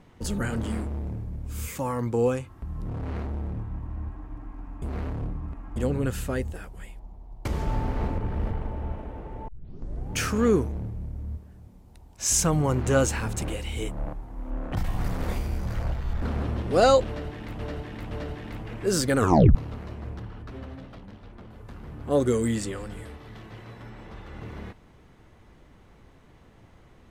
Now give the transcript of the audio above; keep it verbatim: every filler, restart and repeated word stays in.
around you, farm boy. You don't want to fight that way. True. Someone does have to get hit. Well, this is gonna hurt. I'll go easy on you.